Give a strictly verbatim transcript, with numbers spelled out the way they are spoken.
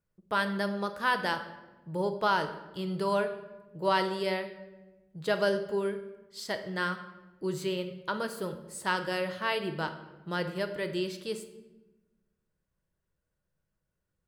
ꯄꯥꯟꯗꯝ ꯃꯈꯥꯗ ꯚꯣꯄꯥꯜ, ꯏꯟꯗꯣꯔ, ꯒ꯭ꯋꯥꯂꯤꯌꯔ, ꯖꯕꯜꯄꯨꯔ, ꯁꯠꯅꯥ, ꯎꯖꯦꯟ ꯑꯃꯁꯨꯡ ꯁꯥꯒꯔ ꯍꯥꯏꯔꯤꯕ ꯃꯙ꯭ꯌ ꯄ꯭ꯔꯗꯦꯁꯀꯤ